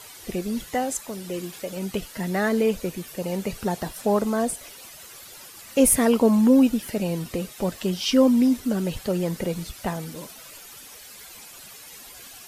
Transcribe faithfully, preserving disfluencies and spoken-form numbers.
entrevistas con, de diferentes canales, de diferentes plataformas, es algo muy diferente porque yo misma me estoy entrevistando.